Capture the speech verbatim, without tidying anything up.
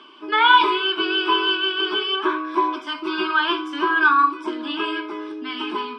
Maybe it took me way too long to leave. Maybe